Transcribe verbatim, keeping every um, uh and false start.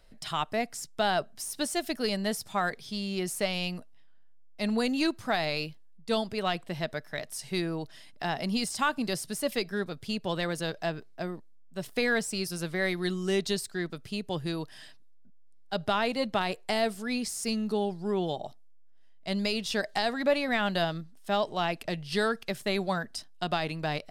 topics, but specifically in this part, he is saying, and when you pray, don't be like the hypocrites who, uh, and he's talking to a specific group of people. There was a, a, a, the Pharisees was a very religious group of people who abided by every single rule and made sure everybody around them felt like a jerk if they weren't abiding by